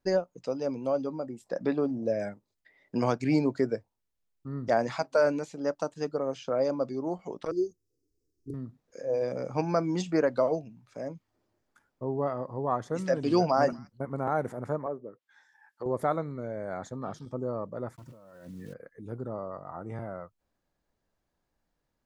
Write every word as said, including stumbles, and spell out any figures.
ايطاليا ايطاليا من النوع اللي هم بيستقبلوا ال- المهاجرين وكده. امم. يعني حتى الناس اللي هي بتاعت الهجرة الشرعية ما بيروحوا ايطاليا، امم. آه، هم مش بيرجعوهم، فاهم؟ هو هو عشان ال... بيستقبلوهم ما عادي. انا ما أنا عارف، انا فاهم قصدك. هو فعلا آه، عشان عشان ايطاليا بقالها فتره يعني الهجره عليها